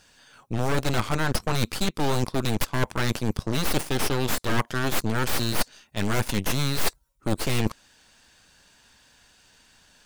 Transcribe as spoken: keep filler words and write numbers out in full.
More than one hundred twenty people, including top-ranking police officials, doctors, nurses, and refugees who came